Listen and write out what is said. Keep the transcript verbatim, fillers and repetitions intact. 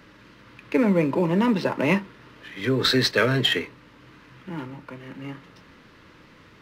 Give him a ring. Go on, the number's up there. She's your sister, ain't she? No, I'm not going out now.